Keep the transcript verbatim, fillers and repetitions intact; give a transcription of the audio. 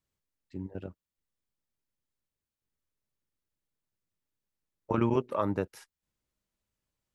Dinlerim. Hollywood Undead.